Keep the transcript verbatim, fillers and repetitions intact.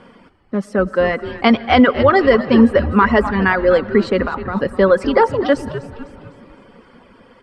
That's so good. And and one of the things that my husband and I really appreciate about Prophet Phil is he doesn't just